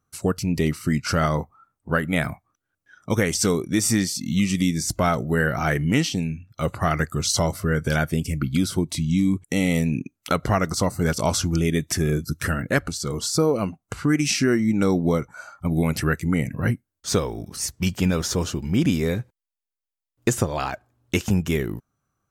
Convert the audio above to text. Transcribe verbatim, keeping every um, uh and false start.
fourteen day free trial right now. Okay, so this is usually the spot where I mention a product or software that I think can be useful to you, and a product or software that's also related to the current episode. So I'm pretty sure you know what I'm going to recommend, right? So speaking of social media, it's a lot. It can get